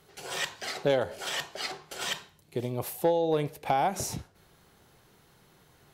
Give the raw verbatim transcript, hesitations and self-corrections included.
There. Getting a full length pass.